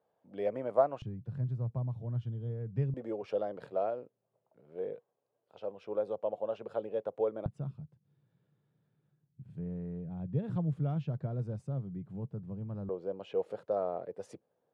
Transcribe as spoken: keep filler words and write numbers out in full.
לימים הבנו שייתכן שזו הפעם האחרונה שנראה דרבי בירושלים בכלל, וחשבנו שאולי זו הפעם האחרונה שבכלל נראה את הפועל מנצחת. והדרך המופלאה שהקהל הזה עשה, ובעקבות הדברים הללו, זה מה שהופך את הסיפור.